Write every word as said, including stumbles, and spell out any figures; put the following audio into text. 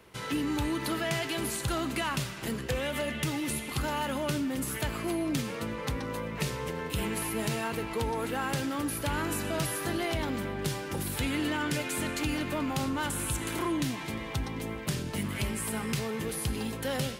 I motorvägens skugga, en överdos på Skärholmens station. Insnöade gårdar någonstans på Österlen, och fyllan växer till på mammas krog. En ensam Volvo sliter